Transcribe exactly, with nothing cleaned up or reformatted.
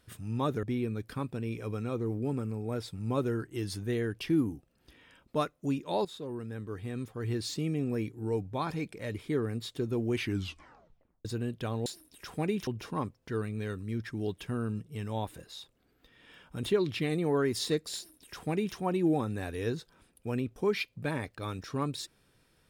if mother be in the company of another woman unless mother is there too. But we also remember him for his seemingly robotic adherence to the wishes of President Donald Trump during their mutual term in office. Until January sixth, twenty twenty-one, that is, when he pushed back on Trump's